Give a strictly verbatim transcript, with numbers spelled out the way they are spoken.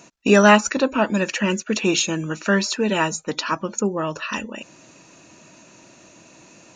The Alaska Department of Transportation refers to it as the Top of the World Highway.